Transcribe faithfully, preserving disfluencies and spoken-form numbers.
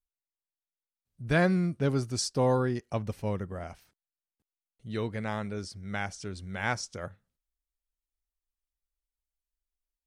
Then there was the story of the photograph. Yogananda's master's master